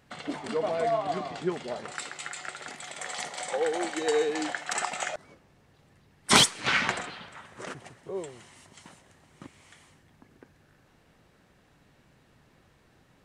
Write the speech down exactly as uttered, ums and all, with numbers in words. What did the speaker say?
Dat maakt Joepie heel blij. Oh jee. Oh.